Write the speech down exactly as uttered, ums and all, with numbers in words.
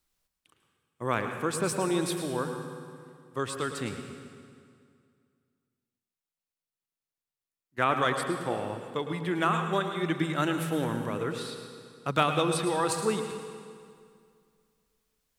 All right, First Thessalonians four, verse thirteen. God writes through Paul, "But we do not want you to be uninformed, brothers, about those who are asleep,